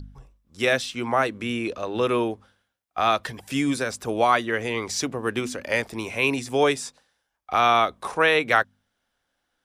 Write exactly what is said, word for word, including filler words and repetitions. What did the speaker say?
yes, you might be a little uh, confused as to why you're hearing super producer Anthony Haney's voice. Uh, Craig got